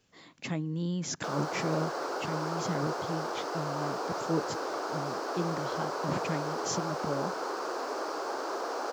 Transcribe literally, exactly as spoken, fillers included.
Chinese culture, Chinese heritage, uh, the food uh, in the heart of China, Singapore.